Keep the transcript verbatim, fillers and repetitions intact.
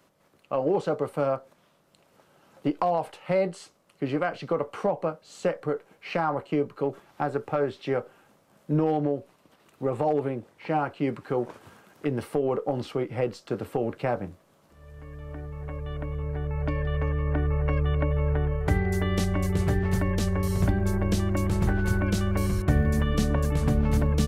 I also prefer the aft heads, because you've actually got a proper separate shower cubicle as opposed to your normal revolving shower cubicle in the forward ensuite heads to the forward cabin.